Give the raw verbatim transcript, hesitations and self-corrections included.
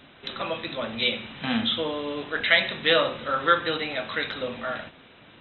to come up with one game. Hmm. So we're trying to build, or we're building a curriculum or